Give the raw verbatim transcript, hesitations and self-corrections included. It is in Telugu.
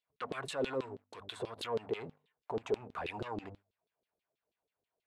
కొత్త పాఠశాలలో కొత్త సంవత్సరం అంటే కొంచెం భయంగా ఉంది.